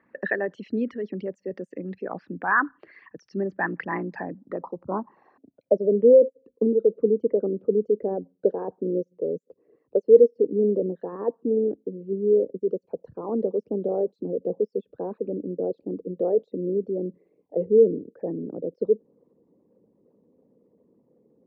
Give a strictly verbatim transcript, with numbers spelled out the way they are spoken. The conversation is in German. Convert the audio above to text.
relativ niedrig und jetzt wird es irgendwie offenbar, also zumindest bei einem kleinen Teil der Gruppe. Also wenn du jetzt unsere Politikerinnen und Politiker beraten müsstest, was würdest du ihnen denn raten, wie sie das Vertrauen der Russlanddeutschen oder der Russischsprachigen in Deutschland in deutsche Medien erhöhen können oder zurück?